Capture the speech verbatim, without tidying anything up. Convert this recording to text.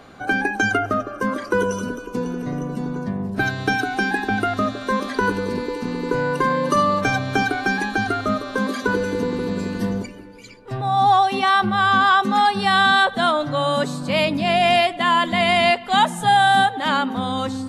Moja mamo, jadą goście niedaleko, są na moście.